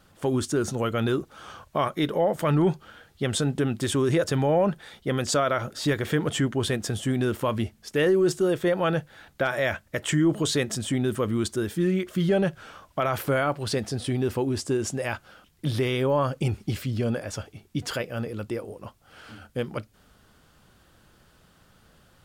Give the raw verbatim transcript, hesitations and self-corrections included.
for udstedelsen rykker ned. Og et år fra nu, jamen sådan det så ud her til morgen, jamen så er der cirka femogtyve procent sandsynlighed for, at vi stadig udsteder i femmerne. Der er, er tyve procent sandsynlighed for, at vi udsteder i firerne, og der er fyrre procent sandsynlighed for, at udstedelsen er lavere end i firerne, altså i treerne eller derunder. Øhm, og